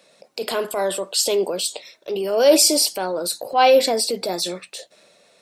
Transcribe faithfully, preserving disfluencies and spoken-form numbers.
The campfires were extinguished, and the oasis felt as quiet as the desert.